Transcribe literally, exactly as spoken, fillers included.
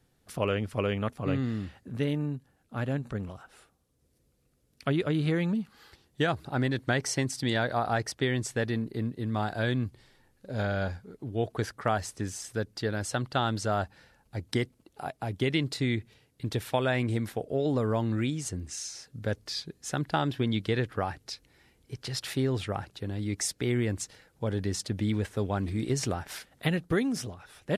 following, following, not following, mm. then I don't bring life. Are you are you hearing me? Yeah, I mean, it makes sense to me. I, I experienced that in, in, in my own uh, walk with Christ, is that, you know, sometimes I I get I, I get into into following him for all the wrong reasons. But sometimes when you get it right, it just feels right. You know, you experience what it is to be with the one who is life. And it brings life. That